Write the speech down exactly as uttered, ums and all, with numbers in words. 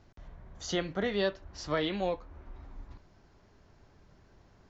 Всем привет, свои мог.